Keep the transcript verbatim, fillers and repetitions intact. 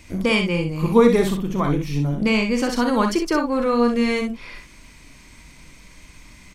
네네네. 그거에 대해서도 좀 알려주시나요? 네, 그래서 저는 원칙적으로는